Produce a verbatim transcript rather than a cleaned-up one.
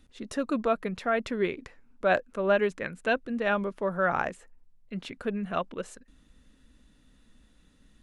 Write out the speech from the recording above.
She took a book and tried to read, but the letters danced up and down before her eyes, and she couldn't help listening.